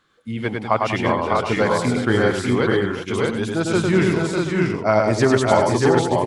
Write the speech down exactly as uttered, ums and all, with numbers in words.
even touching on this, because I've seen creators do it, just business as usual. Uh, is irresponsible.